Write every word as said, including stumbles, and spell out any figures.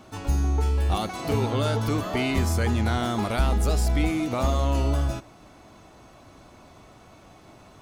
A tuhle tu píseň nám rád zaspíval.